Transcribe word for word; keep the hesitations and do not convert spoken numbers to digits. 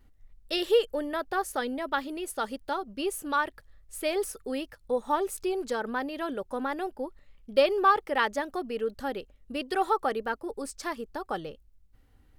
ଏହି ଉନ୍ନତ ସୈନ୍ୟବାହିନୀ ସହିତ ବିସ୍ମାର୍କ୍, ସେଲ୍‌ସ୍ୱିଗ୍ ଓ ହଲ୍‌ଷ୍ଟିନ୍ ଜର୍ମାନୀର ଲୋକମାନଙ୍କୁ ଡେନ୍‌ମାର୍କ୍ ରାଜାଙ୍କ ବିରୁଦ୍ଧରେ ବିଦ୍ରୋହ କରିବାକୁ ଉତ୍ସାହିତ କଲେ ।